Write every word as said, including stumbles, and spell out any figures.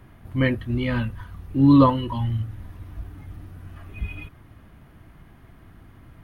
Settlement near Wollongong.